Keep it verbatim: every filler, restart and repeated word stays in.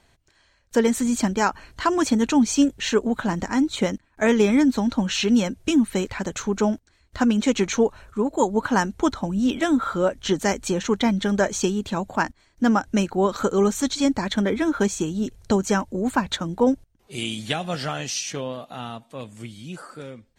泽连斯基强调，他目前的重心是乌克兰的安全，而连任总统十年并非他的初衷。他明确指出，如果乌克兰不同意任何旨在结束战争的协议条款，那么美国和俄罗斯之间达成的任何协议都将无法成功。